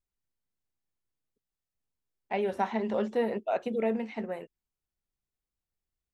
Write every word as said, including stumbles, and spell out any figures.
ايوه صح، انت قلت انت اكيد قريب من حلوان.